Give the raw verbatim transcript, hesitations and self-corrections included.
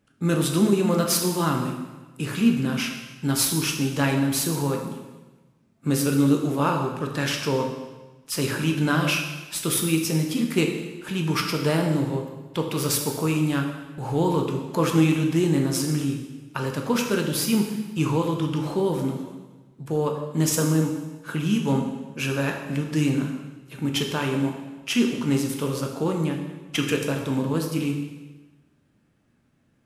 Ми роздумуємо над словами «І хліб наш насущний дай нам сьогодні». Ми звернули увагу про те, що цей хліб наш стосується не тільки хлібу щоденного, тобто заспокоєння голоду кожної людини на землі, але також передусім і голоду духовного, бо не самим хлібом живе людина, як ми читаємо чи у книзі Второзаконня, чи в четвертому розділі.